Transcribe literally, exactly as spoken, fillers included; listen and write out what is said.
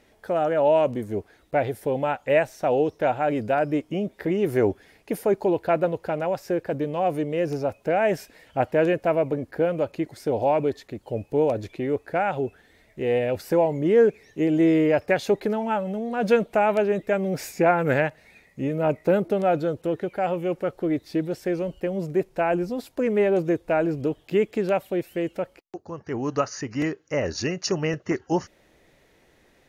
Claro, é óbvio, para reformar essa outra raridade incrível que foi colocada no canal há cerca de nove meses atrás. Até a gente estava brincando aqui com o seu Robert, que comprou, adquiriu o carro. É, o seu Almir, ele até achou que não, não adiantava a gente anunciar, né? E não, tanto não adiantou que o carro veio para Curitiba. Vocês vão ter uns detalhes, os primeiros detalhes do que, que já foi feito aqui. O conteúdo a seguir é gentilmente oferecido.